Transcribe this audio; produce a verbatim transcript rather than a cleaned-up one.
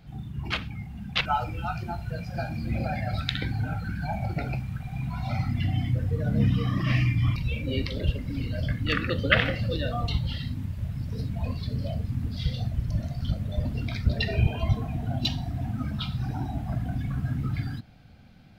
ये तो शब्द मिला ये भी तो खुला हो जाएगा